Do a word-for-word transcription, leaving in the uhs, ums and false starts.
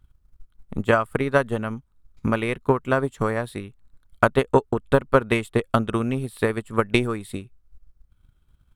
ਜਾਫ਼ਰੀ ਦਾ ਜਨਮ ਮਲੇਰਕੋਟਲਾ ਵਿੱਚ ਹੋਇਆ ਸੀ ਅਤੇ ਉਹ ਉੱਤਰ ਪ੍ਰਦੇਸ਼ ਦੇ ਅੰਦਰੂਨੀ ਹਿੱਸੇ ਵਿੱਚ ਵੱਡੀ ਹੋਈ ਸੀ।